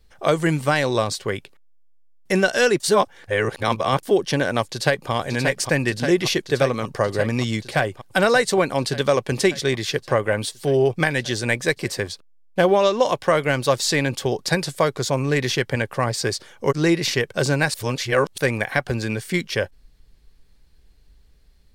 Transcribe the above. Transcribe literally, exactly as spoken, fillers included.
over in Vale last week. In the early so I'm fortunate enough to take part in an extended leadership development program in the U K, and I later went on to develop and teach leadership programs for managers and executives. Now, while a lot of programs I've seen and taught tend to focus on leadership in a crisis or leadership as an aspirational thing that happens in the future,